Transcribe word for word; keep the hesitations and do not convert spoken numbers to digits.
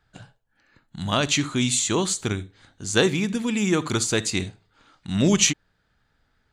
Мачеха и сестры завидовали ее красоте, мучили